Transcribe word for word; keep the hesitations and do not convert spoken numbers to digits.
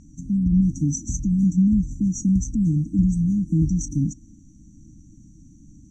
Kilometers stands north facing stand and is walking distance.